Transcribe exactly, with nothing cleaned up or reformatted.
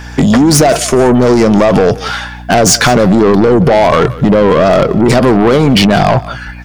use that four million level as kind of your low bar. You know, uh, we have a range now,